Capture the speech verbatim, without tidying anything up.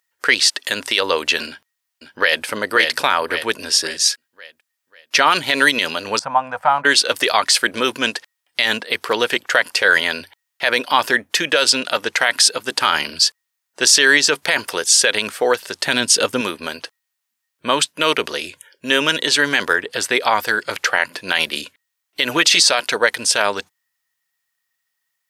priest and theologian, read from a great cloud of witnesses. John Henry Newman was among the founders of the Oxford movement and a prolific tractarian, having authored two dozen of the Tracts of the Times, the series of pamphlets setting forth the tenets of the movement. Most notably, Newman is remembered as the author of Tract ninety, in which he sought to reconcile the